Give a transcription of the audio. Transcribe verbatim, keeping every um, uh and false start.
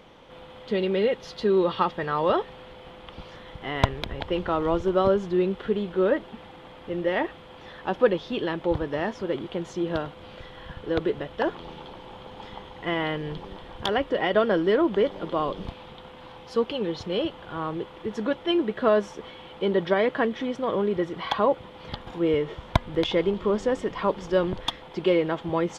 twenty minutes to half an hour. And I think our Rosabelle is doing pretty good in there. I've put a heat lamp over there so that you can see her a little bit better. And I like to add on a little bit about soaking your snake. Um, it's a good thing because in the drier countries, not only does it help with the shedding process, it helps them to get enough moisture